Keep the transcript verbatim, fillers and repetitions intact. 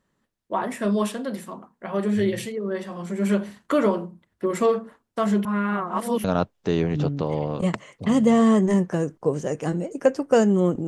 完全陌生的地方吧。然后就是也是因为小红书，就是各种，比如说当时ああ、そうだなっていうふうにちょっうん。いと、や、たうんだ、なんかこうさ、アメリカとかの